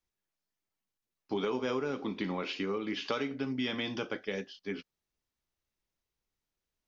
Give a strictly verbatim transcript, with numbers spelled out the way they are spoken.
Podeu veure a continuació l'històric d'enviament de paquets des de